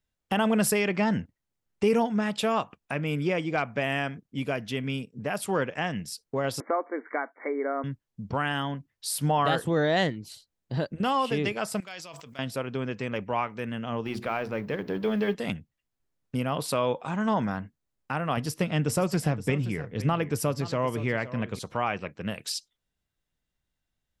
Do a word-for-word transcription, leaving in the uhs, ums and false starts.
And I'm going to say it again. They don't match up. I mean, yeah, you got Bam, you got Jimmy. That's where it ends. Whereas the Celtics got Tatum, Brown, Smart. That's where it ends. No, they, they got some guys off the bench that are doing their thing, like Brogdon and all these guys. Like they're they're doing their thing, you know. So I don't know, man. I don't know. I just think, and the Celtics have been here. It's not like the Celtics are over here acting like a surprise, like the Knicks.